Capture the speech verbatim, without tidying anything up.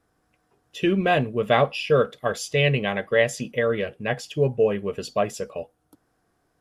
Two men without shirt are standing on a grassy area next to a boy with his bicycle.